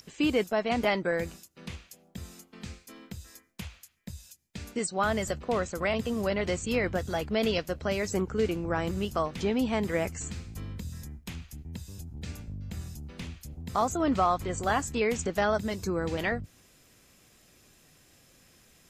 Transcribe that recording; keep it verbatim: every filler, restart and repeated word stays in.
defeated by Vandenberg. Zwan is of course a ranking winner this year, but like many of the players including Ryan Meikle, Jimi Hendrix, also involved is last year's development tour winner,